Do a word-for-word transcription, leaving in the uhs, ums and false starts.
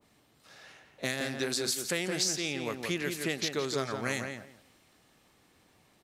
And there's this famous scene where Peter Finch goes on a rant.